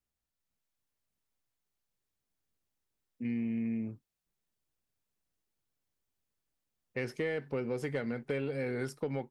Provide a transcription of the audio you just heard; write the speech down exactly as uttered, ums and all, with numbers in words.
Mm, es que, pues básicamente él, eh, es como